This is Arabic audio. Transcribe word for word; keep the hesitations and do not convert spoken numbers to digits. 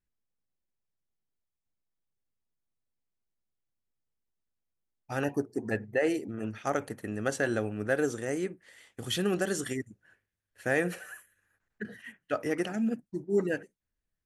انا كنت بتضايق من حركه ان مثلا لو المدرس غايب يخش لنا مدرس غيري، فاهم؟ لا يا جدعان ما تسيبونا.